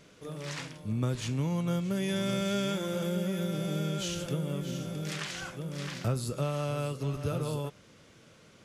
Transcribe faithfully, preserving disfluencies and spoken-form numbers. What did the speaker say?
مجنونم عشقم از عقل درآ